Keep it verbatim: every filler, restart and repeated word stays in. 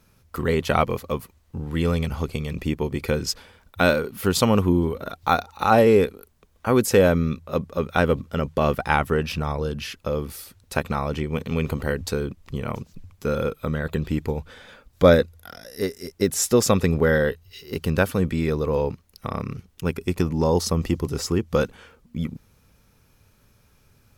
great job of, of reeling and hooking in people because uh, for someone who I I, I would say I'm a, a, I have a, an above average knowledge of technology when, when compared to, you know, the American people, but it, it's still something where it can definitely be a little um, like it could lull some people to sleep, but you,